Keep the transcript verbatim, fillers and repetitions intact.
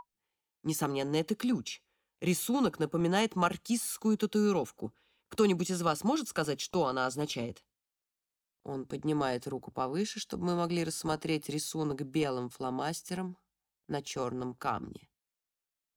Несомненно, это ключ. Рисунок напоминает маркизскую татуировку. Кто-нибудь из вас может сказать, что она означает? Он поднимает руку повыше, чтобы мы могли рассмотреть рисунок белым фломастером на черном камне.